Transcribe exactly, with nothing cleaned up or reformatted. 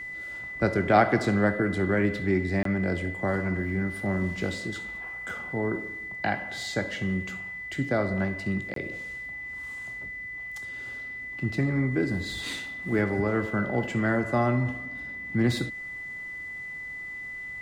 that their dockets and records are ready to be examined as required under Uniform Justice Court Act Section two thousand nineteen A. Continuing business, we have a letter for an ultramarathon municipal